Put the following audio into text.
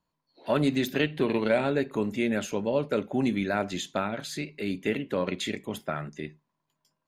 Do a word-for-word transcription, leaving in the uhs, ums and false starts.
Ogni distretto rurale contiene a sua volta alcuni villaggi sparsi e i territori circostanti.